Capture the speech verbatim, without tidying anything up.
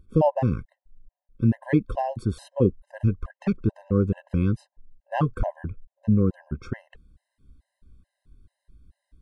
fell back, and the great clouds of smoke that had protected the northern advance now covered the northern retreat.